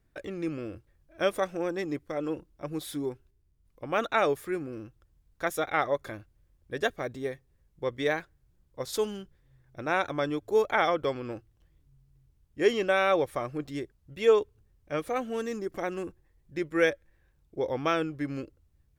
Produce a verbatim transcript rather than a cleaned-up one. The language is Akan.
nnim ɛmfa ho ne nipa no ahosuo, ɔman a ofiri mu, kasa a ɔka, n'agyapadeɛ, bɔbea, ɔsom anaa amanyɔkuo a ɔdɔm no. Yɛn nyinaa wɔfa ahodie. Bio, ɛmfa ho ne nipa no dibrɛ wɔ ɔman bi mu.